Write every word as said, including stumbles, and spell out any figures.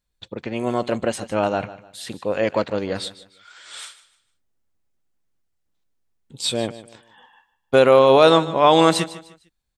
porque ninguna otra empresa te va a dar cinco, eh, cuatro días. Sí, pero bueno, aún así